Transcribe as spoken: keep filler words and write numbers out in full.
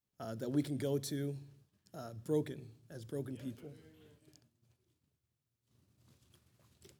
uh, that we can go to uh, broken, as broken people.